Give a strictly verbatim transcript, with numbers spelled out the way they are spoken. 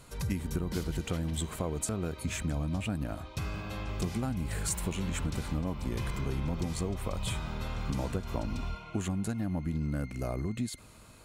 Ich drogę wytyczają zuchwałe cele i śmiałe marzenia. To dla nich stworzyliśmy technologię, której mogą zaufać. Modecon. Urządzenia mobilne dla ludzi z